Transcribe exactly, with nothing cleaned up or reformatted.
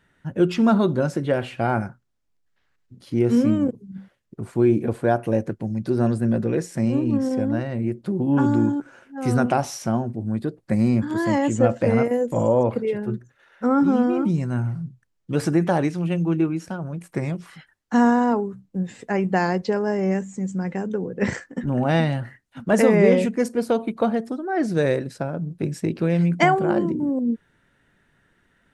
Eu tinha uma arrogância de achar que, Hum, assim, eu fui, eu fui atleta por muitos anos na minha adolescência, uhum. né? E tudo. Ah, Fiz ah, natação por muito tempo, ah, sempre é, tive você uma perna fez forte, e tudo. criança. E, Aham. menina, meu sedentarismo já engoliu isso há muito tempo, Ah, o- a idade, ela é, assim, esmagadora. não é? Mas eu vejo É, que esse pessoal que corre é tudo mais velho, sabe? Pensei que eu ia me é encontrar ali. um.